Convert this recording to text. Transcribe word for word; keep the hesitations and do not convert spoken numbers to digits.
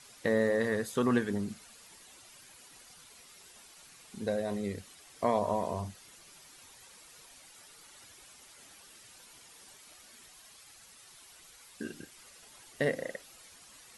آه سولو ليفلنج. ده يعني اه اه اه آه،